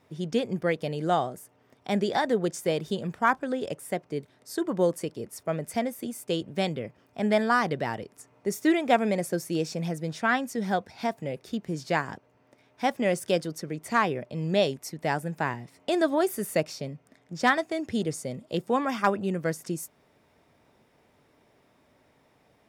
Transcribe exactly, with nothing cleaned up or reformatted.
he didn't break any laws, and the other which said he improperly accepted Super Bowl tickets from a Tennessee state vendor and then lied about it. The Student Government Association has been trying to help Hefner keep his job. Hefner is scheduled to retire in May two thousand five. In the Voices section, Jonathan Peterson, a former Howard University